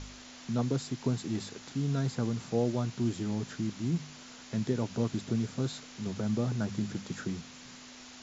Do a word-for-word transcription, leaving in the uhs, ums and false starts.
Number sequence is T nine seven four one two zero three B and date of birth is twenty-first November nineteen fifty-three.